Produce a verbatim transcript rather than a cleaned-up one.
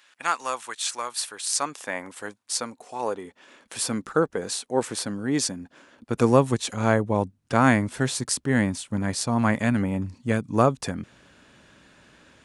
and not love which loves for something, for some quality, for some purpose, or for some reason, but the love which I, while dying, first experienced when I saw my enemy and yet loved him.